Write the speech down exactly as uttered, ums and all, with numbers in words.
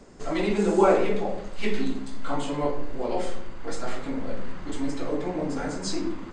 I mean, even the word hip-hop, hippie, comes from a Wolof, West African word, which means to open one's eyes and see.